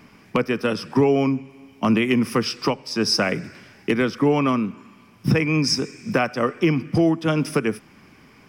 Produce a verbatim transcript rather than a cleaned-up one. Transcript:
but it has grown on the infrastructure side. It has grown on things that are important for the